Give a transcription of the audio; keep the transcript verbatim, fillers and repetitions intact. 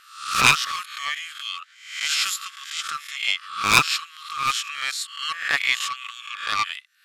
বিশ্বস্ত প্রতিষ্ঠান থেকে মানসম্মত আশ্রমের স্মার্ট ট্যাগের সংগ্রহ করতে হবে।